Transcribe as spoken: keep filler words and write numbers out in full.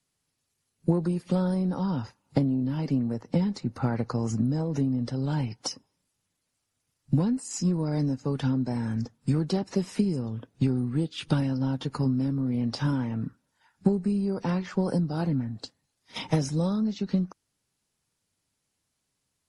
will be flying off and uniting with antiparticles melding into light. Once you are in the photon band, your depth of field, your rich biological memory and time, will be your actual embodiment, as long as you can